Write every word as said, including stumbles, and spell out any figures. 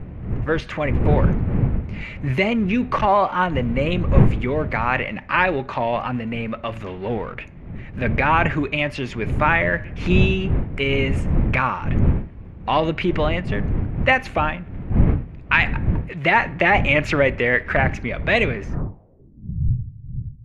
Verse twenty-four. Then you call on the name of your God, and I will call on the name of the Lord. The God who answers with fire, he is God. All the people answered, that's fine. I that that answer right there, it cracks me up. But anyways,